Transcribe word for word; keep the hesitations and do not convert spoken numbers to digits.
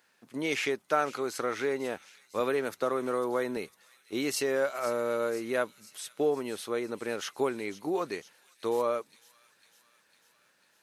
Крупнейшие танковые сражения во время Второй мировой войны. И если э, я вспомню свои, например, школьные годы, то